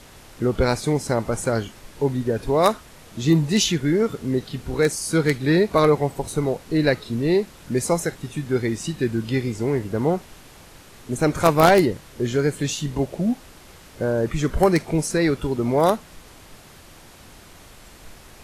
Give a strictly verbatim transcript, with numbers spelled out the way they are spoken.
L'opération, c'est un passage obligatoire. J'ai une déchirure, mais qui pourrait se régler par le renforcement et la kiné, mais sans certitude de réussite et de guérison, évidemment. Mais ça me travaille, et je réfléchis beaucoup, euh, et puis je prends des conseils autour de moi.